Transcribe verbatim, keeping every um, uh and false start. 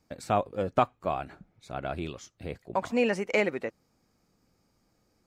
sa- takkaan saadaan hiillos hehkumaan. Onko niillä sitten elvytetty?